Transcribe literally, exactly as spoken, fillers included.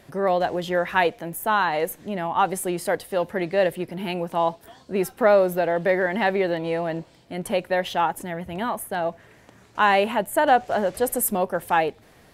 girl that was your height and size, you know, obviously you start to feel pretty good if you can hang with all these pros that are bigger and heavier than you and, and take their shots and everything else. So I had set up a, just a smoker fight